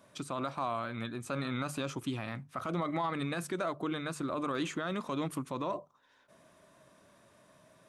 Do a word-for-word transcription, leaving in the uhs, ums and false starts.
مش صالحة إن الإنسان الناس يعيشوا فيها يعني. فخدوا مجموعة من الناس كده، أو كل الناس اللي قدروا يعيشوا يعني، خدوهم في الفضاء.